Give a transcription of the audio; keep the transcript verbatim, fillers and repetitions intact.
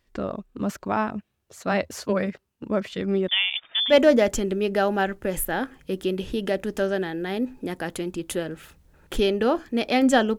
to Moskva swa, свой вообще мир. Bedo jatend migao mar pesa e kind higa two thousand nine nyaka twenty twelve. Kendo ne en jalup